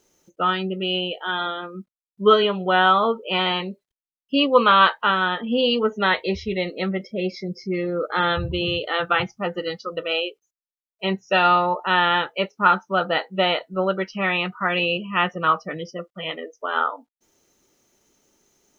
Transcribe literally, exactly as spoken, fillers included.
It's going to be um, William Wells, and he will not. Uh, he was not issued an invitation to um, the uh, vice presidential debates, and so uh, it's possible that that the Libertarian Party has an alternative plan as well.